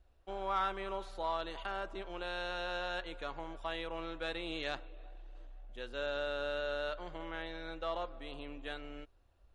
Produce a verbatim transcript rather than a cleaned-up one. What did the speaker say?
وعملوا الصالحات أولئك هم خير البرية جزاؤهم عند ربهم جنة